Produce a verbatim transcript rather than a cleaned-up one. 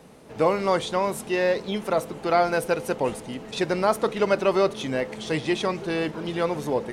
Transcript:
Dolnośląskie infrastrukturalne serce Polski. siedemnastokilometrowy odcinek, sześćdziesiąt milionów złotych.